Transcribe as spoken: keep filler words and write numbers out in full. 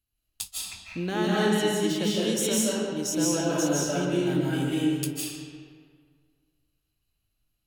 Nane zidisha tisa ni sawa na sabini na mbili.